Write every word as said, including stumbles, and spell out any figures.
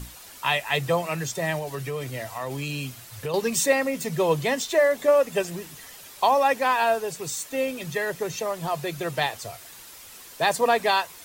I, I don't understand what we're doing here. Are we building Sammy to go against Jericho? Because we, all I got out of this was Sting and Jericho showing how big their bats are. That's what I got.